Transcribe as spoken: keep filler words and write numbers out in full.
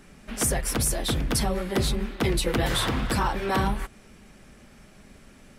Sex obsession, television, intervention, cottonmouth.